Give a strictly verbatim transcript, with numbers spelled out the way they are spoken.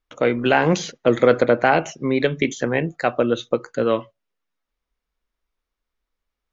Collblancs, els retratats miren fixament cap a l'espectador.